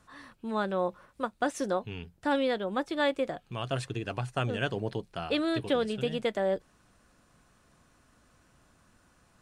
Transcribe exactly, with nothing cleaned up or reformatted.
もうあの、まあ、バスのターミナルを間違えてた、うんまあ、新しくできたバスターミナルだと思っとった、うん、M 町にできてた